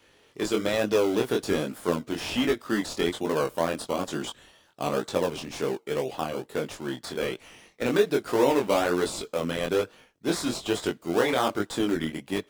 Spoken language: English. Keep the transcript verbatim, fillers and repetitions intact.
is Amanda Lifferton from Pashita Creek Steaks, one of our fine sponsors on our television show at Ohio Country Today. And amid the coronavirus, Amanda, this is just a great opportunity to get